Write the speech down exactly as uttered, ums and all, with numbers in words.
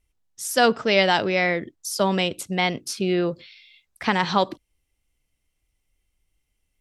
so clear that we are soulmates meant to kind of help